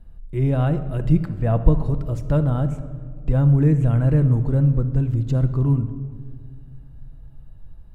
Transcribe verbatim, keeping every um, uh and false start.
ए I अधिक व्यापक होत असतानाच त्यामुळे जाणाऱ्या नोकऱ्यांबद्दल विचार करून